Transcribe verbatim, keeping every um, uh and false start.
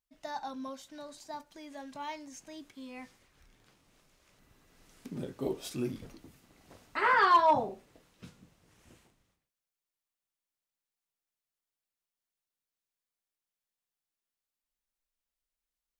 The emotional stuff, please. I'm trying to sleep here. You better go to sleep. Ow!